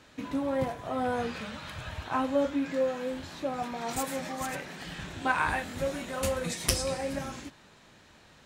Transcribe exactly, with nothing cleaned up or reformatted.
Doing um, I will be doing some uh, hoverboard, but I really don't want to show right now.